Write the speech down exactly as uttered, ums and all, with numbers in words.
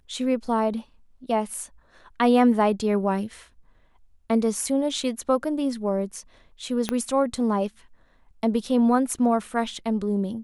She replied, "Yes, I am thy dear wife." And as soon as she had spoken these words, she was restored to life, and became once more fresh and blooming.